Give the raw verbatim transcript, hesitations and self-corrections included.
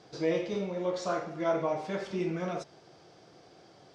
Baking, it looks like we've got about fifteen minutes.